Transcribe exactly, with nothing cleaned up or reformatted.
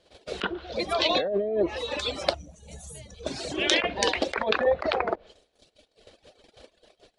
There it is. Come on, take it.